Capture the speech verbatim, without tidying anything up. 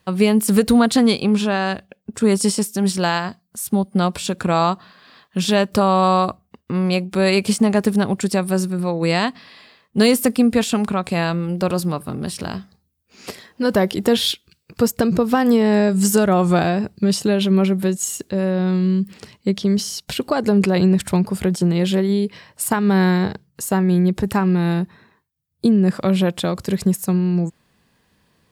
Więc wytłumaczenie im, że czujecie się z tym źle, smutno, przykro, że to jakby jakieś negatywne uczucia w was wywołuje, no jest takim pierwszym krokiem do rozmowy, myślę. No tak, i też postępowanie wzorowe myślę, że może być um, jakimś przykładem dla innych członków rodziny. Jeżeli same, sami nie pytamy innych o rzeczy, o których nie chcą mówić,